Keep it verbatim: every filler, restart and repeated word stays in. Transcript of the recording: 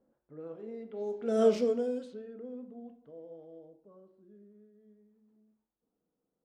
Pleurez donc la jeunesse et le beau temps passé.